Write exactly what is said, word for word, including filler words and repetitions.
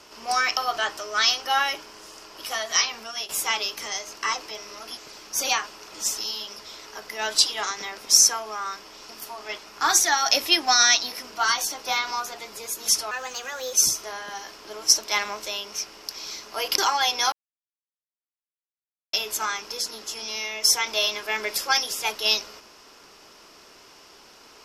more about the Lion Guard, because I am really excited because I've been looking, so yeah, seeing a girl cheetah on there for so long. Forward. Also, if you want, you can buy stuffed animals at the Disney store when they release the little stuffed animal things. Well, you can, all I know, it's on Disney Junior Sunday, November twenty-second.